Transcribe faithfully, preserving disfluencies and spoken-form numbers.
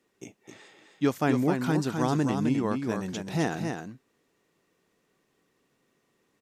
You'll find You'll more find kinds more of ramen, ramen in New York, New York than in Japan. Than in Japan.